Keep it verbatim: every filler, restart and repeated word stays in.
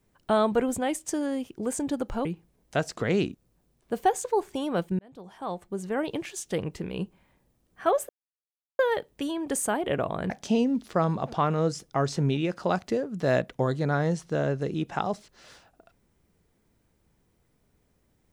Um, but it was nice to listen to the poetry. That's great. The festival theme of mental health was very interesting to me. How was the theme decided on? It came from Apano's Arts and Media Collective that organized the, the E P A L F.